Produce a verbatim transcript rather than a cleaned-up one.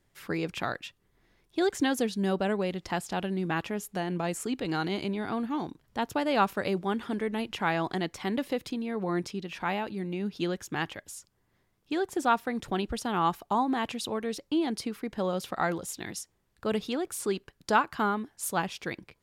free of charge. Helix knows there's no better way to test out a new mattress than by sleeping on it in your own home. That's why they offer a one hundred night trial and a ten to fifteen year warranty to try out your new Helix mattress. Helix is offering twenty percent off all mattress orders and two free pillows for our listeners. Go to helix sleep dot com slash drink.